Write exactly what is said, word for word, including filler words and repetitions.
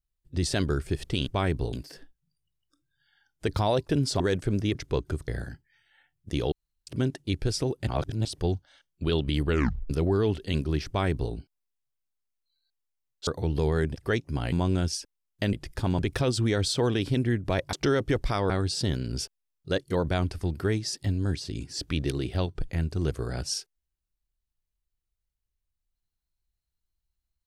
December fifteenth, Bible month. The Collecton Psalm read from the Book of Prayer. The Old Testament Epistle and Gospel will be read from the World English Bible. O Lord, great might among us, and to come because we are sorely hindered by stir up your power our sins. Let your bountiful grace and mercy speedily help and deliver us.